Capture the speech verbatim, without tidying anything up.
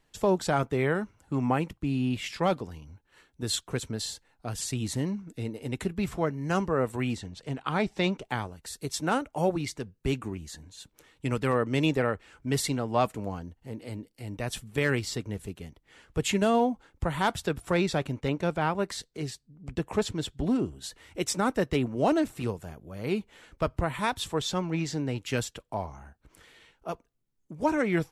Folks out there who might be struggling this Christmas uh, season, and, and it could be for a number of reasons. And I think, Alex, it's not always the big reasons. You know, there are many that are missing a loved one, and, and, and that's very significant. But, you know, perhaps the phrase I can think of, Alex, is the Christmas blues. It's not that they want to feel that way, but perhaps for some reason they just are. Uh, what are your